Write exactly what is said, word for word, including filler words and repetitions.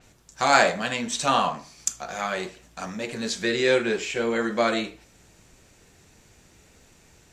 Hi, my name's Tom. I, I'm making this video to show everybody